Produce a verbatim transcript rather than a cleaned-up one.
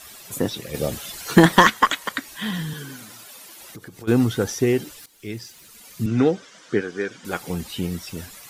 Hacer vamos. Lo que podemos hacer es no perder la conciencia.